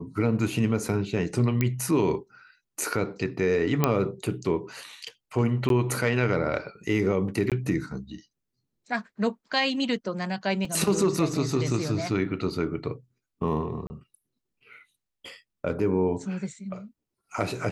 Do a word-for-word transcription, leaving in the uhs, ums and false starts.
グランドシネマサンシャイン、そのみっつを使ってて、今はちょっとポイントを使いながら映画を見てるっていう感じ。あ、ろっかい見るとななかいめが見れるみたいなやつですよね。そうそうそうそうそう、そういうこと、そういうこと。うん。あ、でも、そうですよね。明